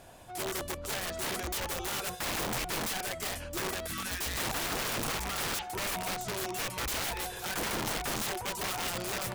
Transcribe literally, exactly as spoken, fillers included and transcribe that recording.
Load up a class, loaded with a lot of things. Even that I got loaded with that ass. Love my mind, love my soul, love my body. I don't think it's over, but I love